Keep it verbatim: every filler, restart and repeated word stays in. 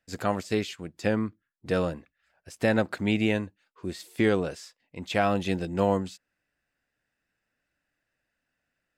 is a conversation with Tim Dillon, a stand-up comedian who is fearless in challenging the norms